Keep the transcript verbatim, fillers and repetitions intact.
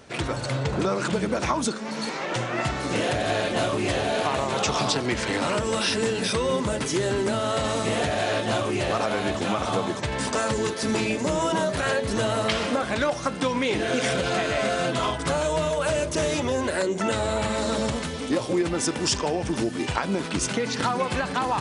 كيفاه؟ لا راك باغي بعد حوزك. يا انا وياك راه خمسة ميل فيها. نروح للحومه ديالنا. يا انا وياك مرحبا بكم مرحبا بكم. في قهوه ميمونه قعدنا. مخلوق خدومين يخلق عليك. قهوه واتاي من عندنا. يا خويا ما نسبوش قهوه في الكوبي، عندنا الكيس. كاينش قهوه بلا قهوه.